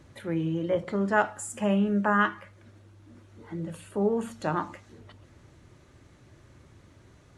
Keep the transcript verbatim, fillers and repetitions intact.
Three little ducks came back, and the fourth duck